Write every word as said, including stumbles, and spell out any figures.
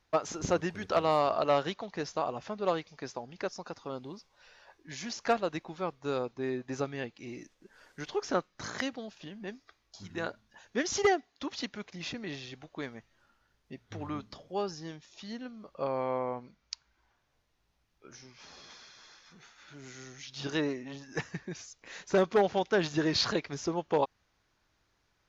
Bah, ça, ça débute à la, à la Reconquista, à la fin de la Reconquista en mille quatre cent quatre-vingt-douze, jusqu'à la découverte de, de, des Amériques. Et je trouve que c'est un très bon film, même qu'il est un, même s'il est un tout petit peu cliché, mais j'ai beaucoup aimé. Et pour le troisième film, euh, je, je, je dirais, c'est un peu enfantin, je dirais Shrek, mais seulement pas.